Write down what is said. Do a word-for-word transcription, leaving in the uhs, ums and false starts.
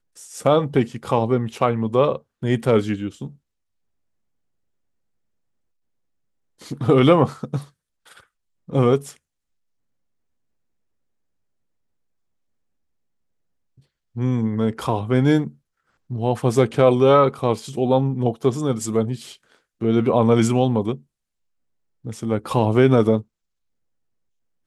Sen peki kahve mi çay mı da neyi tercih ediyorsun? Öyle mi? Evet. Hmm, yani kahvenin muhafazakarlığa karşı olan noktası neresi? Ben hiç böyle bir analizim olmadı. Mesela kahve neden?